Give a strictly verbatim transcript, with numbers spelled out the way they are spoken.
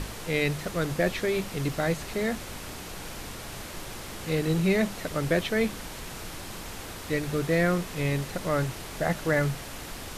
and tap on battery and device care, and in here tap on battery, then go down and tap on background